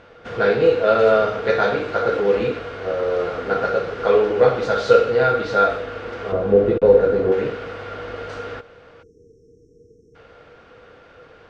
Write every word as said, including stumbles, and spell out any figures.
Nah ini uh, kayak tadi kategori, uh, nah kata, kalau lurah bisa search-nya bisa uh, multiple kategori.